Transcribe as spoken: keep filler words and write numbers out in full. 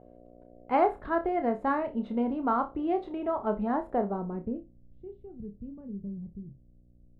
S ખાતે રસાયણ ઇજનેરીમાં પીએચડીનો અભ્યાસ કરવા માટે શિષ્યવૃત્તિ મળી ગઈ હતી.